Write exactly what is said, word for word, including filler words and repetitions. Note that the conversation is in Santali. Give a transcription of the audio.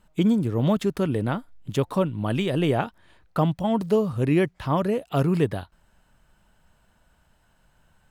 ᱤᱧᱤᱧ ᱨᱚᱢᱚᱡ ᱩᱛᱟᱹᱨ ᱞᱮᱱᱟ ᱡᱚᱠᱷᱚᱱ ᱢᱟᱹᱞᱤ ᱟᱞᱮᱭᱟᱜ ᱠᱚᱢᱯᱟᱣᱩᱱᱰ ᱫᱚ ᱦᱟᱹᱨᱭᱟᱹᱲ ᱴᱷᱟᱶ ᱨᱮᱭ ᱟᱹᱨᱩ ᱞᱮᱫᱟ ᱾